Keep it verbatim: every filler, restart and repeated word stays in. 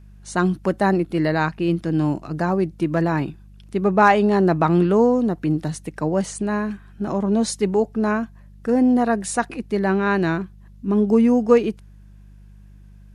sangputan iti lalaki into no agawid ti balay. Ti babae nga nabanglo, napintas ti kawas na, naornos ti buok na, ken naragsak iti langana, mangguyugoy iti